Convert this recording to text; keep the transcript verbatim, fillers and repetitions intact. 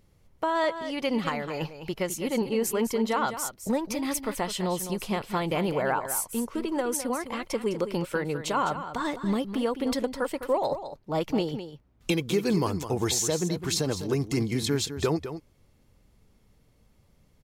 But you didn't hire me because you didn't use LinkedIn Jobs. LinkedIn has professionals you can't find anywhere else, including those who aren't actively looking for a new job, but might be open to the perfect role, like me. In a given month, over seventy percent of LinkedIn users don't